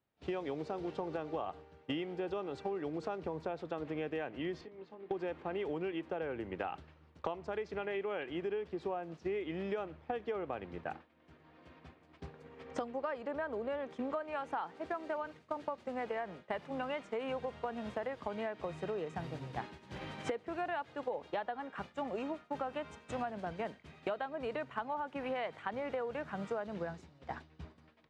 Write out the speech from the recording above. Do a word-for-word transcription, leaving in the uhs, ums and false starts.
희영 용산구청장과 이임재 전 서울 용산경찰서장 등에 대한 일 심 선고 재판이 오늘 잇따라 열립니다. 검찰이 지난해 일월 이들을 기소한 지 일 년 팔 개월 만입니다. 정부가 이르면 오늘 김건희 여사, 해병대원 특검법 등에 대한 대통령의 제이 요구권 행사를 건의할 것으로 예상됩니다. 재표결을 앞두고 야당은 각종 의혹 부각에 집중하는 반면 여당은 이를 방어하기 위해 단일 대우를 강조하는 모양새입니다.